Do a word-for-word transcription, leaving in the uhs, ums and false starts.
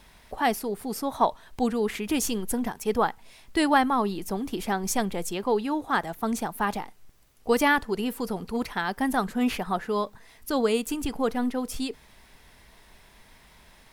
快速复苏后步入实质性增长阶段，对外贸易总体上向着结构优化的方向发展。国家土地副总督察甘藏春十号说，作为经济扩张周期